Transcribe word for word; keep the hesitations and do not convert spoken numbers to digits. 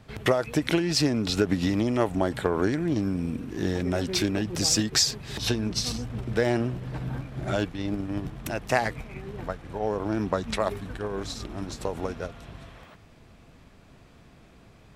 Practically since the beginning of my career in, in nineteen eighty-six. Since then, I've been attacked by the government, by traffickers and stuff like that.